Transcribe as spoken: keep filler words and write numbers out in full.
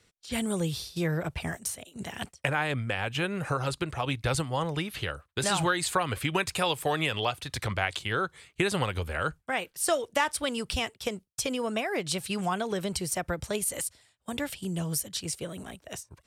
generally hear a parent saying that. And I imagine her husband probably doesn't want to leave here. This no. is where he's from. If he went to California and left it to come back here, he doesn't want to go there. Right. So that's when you can't continue a marriage if you want to live in two separate places. Wonder if he knows that she's feeling like this.